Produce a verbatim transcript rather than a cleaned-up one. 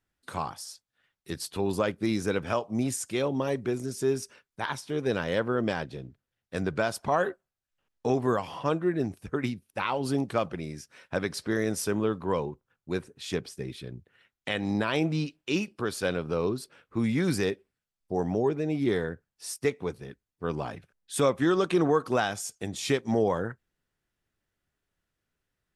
costs. It's tools like these that have helped me scale my businesses faster than I ever imagined. And the best part? Over one hundred thirty thousand companies have experienced similar growth with ShipStation. And ninety-eight percent of those who use it for more than a year stick with it for life. So if you're looking to work less and ship more,